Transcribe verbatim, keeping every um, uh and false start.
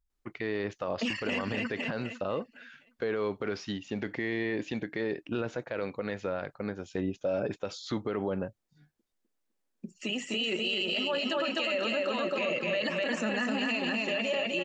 porque estaba supremamente cansado, pero, pero sí, siento que, siento que la sacaron con esa, con esa serie, está, está súper buena. Sí, sí, y es bonito porque uno como que ve las personas en la serie